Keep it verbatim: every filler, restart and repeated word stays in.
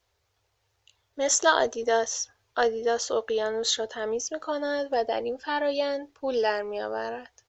مثل آدیداس، آدیداس اقیانوس را تمیز می‌کند و در این فرآیند پول درمی‌آورد.